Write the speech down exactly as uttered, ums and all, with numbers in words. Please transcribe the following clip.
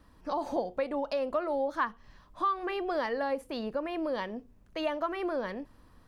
โอ้โหไปดูเองก็รู้ค่ะห้องไม่เหมือนเลยสีก็ไม่เหมือนเตียงก็ไม่เหมือน